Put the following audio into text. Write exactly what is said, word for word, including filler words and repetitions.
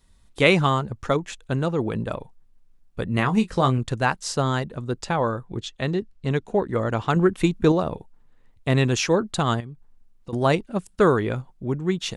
Gahan approached another window, but now he clung to that side of the tower which ended in a courtyard a hundred feet below, and in a short time the light of Thuria would reach him.